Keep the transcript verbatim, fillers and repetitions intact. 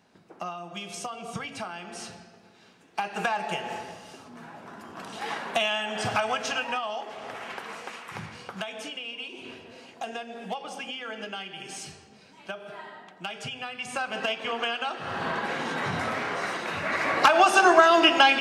Uh, we've sung three times at the Vatican. And I want you to know, nineteen eighty, and then what was the year in the nineties? The, nineteen ninety-seven, thank you, Amanda. I wasn't around in ninety.